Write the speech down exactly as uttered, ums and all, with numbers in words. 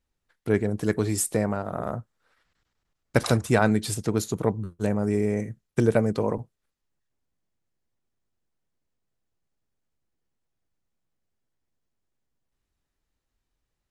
praticamente l'ecosistema per tanti anni c'è stato questo problema di- delle rane toro.